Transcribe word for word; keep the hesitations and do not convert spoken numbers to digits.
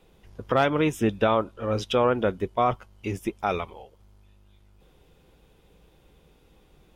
The primary sit-down restaurant at the park is the Alamo.